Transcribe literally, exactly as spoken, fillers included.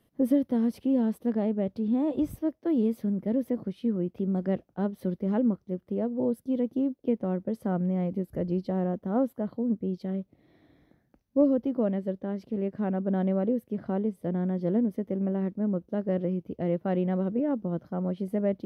सरताज की आस लगाए बैठी हैं। इस वक्त तो ये सुनकर उसे खुशी हुई थी, मगर अब सूरत हाल मुख्तलिफ थी। अब वो उसकी रकीब के तौर पर सामने आई थी। उसका जी चाह रहा था उसका खून पी जाए। वो होती कौन है सरताज के लिए खाना बनाने वाली? उसकी खालिस जनाना जलन उसे तिलमिलाहट में मुब्तला कर रही थी। अरे फारीना भाभी, आप बहुत खामोशी से बैठी